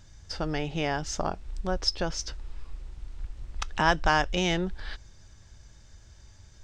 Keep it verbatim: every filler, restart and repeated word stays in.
for me here. So let's just add that in.